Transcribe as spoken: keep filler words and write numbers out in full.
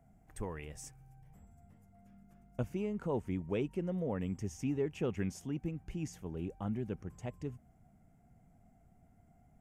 victorious. Afia and Kofi wake in the morning to see their children sleeping peacefully under the protective